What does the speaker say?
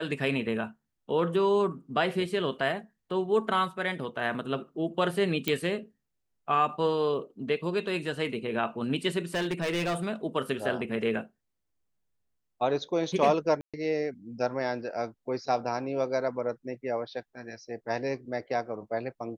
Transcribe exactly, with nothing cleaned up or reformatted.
दिखाई नहीं देगा। और जो बाईफेशियल होता है तो वो ट्रांसपेरेंट होता है, मतलब ऊपर से नीचे से आप देखोगे तो एक जैसा ही दिखेगा आपको, नीचे से भी सेल दिखाई देगा उसमें, ऊपर से भी सेल हाँ। दिखाई देगा। और इसको ठीक है। इंस्टॉल करने के दरमियान ज- अ, कोई सावधानी वगैरह बरतने की आवश्यकता है? जैसे पहले मैं क्या करूं, पहले पंख